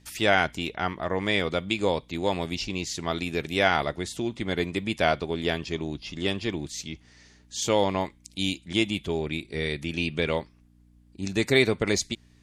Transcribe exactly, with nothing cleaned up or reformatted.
Fiati a Romeo da Bigotti, uomo vicinissimo al leader di ALA. Quest'ultimo era indebitato con gli Angelucci. Gli Angelucci sono i, gli editori eh, di Libero. Il decreto per le spie